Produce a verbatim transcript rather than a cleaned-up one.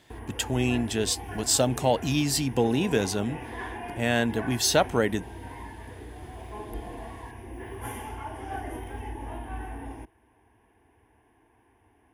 between just what some call easy believism, and we've separated